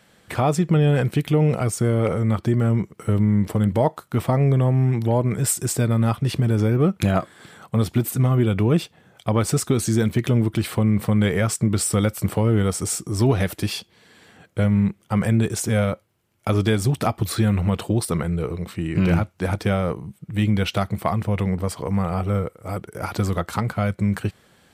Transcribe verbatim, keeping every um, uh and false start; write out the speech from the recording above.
K sieht man ja eine Entwicklung, als er, nachdem er ähm, von den Borg gefangen genommen worden ist, ist er danach nicht mehr derselbe. Ja. Und das blitzt immer wieder durch. Aber bei Sisko ist diese Entwicklung wirklich von, von der ersten bis zur letzten Folge, das ist so heftig. Ähm, am Ende ist er, also der sucht ab und zu ja nochmal Trost am Ende irgendwie. Mhm. Der hat, der hat ja wegen der starken Verantwortung und was auch immer, alle, hat, hat er sogar Krankheiten, kriegt